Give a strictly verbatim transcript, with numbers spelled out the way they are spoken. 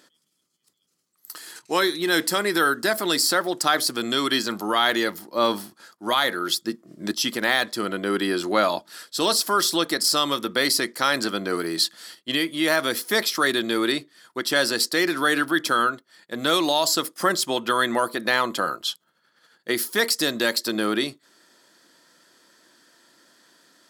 Well, you know, Tony, there are definitely several types of annuities and variety of, of riders that, that you can add to an annuity as well. So let's first look at some of the basic kinds of annuities. You know, you have a fixed rate annuity, which has a stated rate of return and no loss of principal during market downturns. A fixed indexed annuity